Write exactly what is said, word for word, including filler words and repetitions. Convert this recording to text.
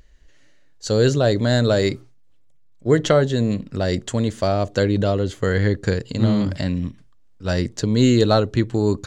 So it's like, man, like, we're charging like twenty-five dollars, thirty dollars for a haircut, you know? Mm. And like, to me, a lot of people